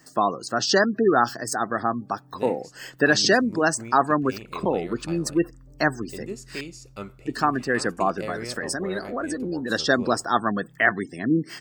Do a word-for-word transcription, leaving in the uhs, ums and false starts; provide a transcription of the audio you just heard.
follows. Vashem birach es Avraham bakol. That Hashem blessed Avram with kol, which means with everything. In this case, the commentaries are bothered by this phrase. I mean, what does it mean that Hashem blessed Avram with everything? I mean,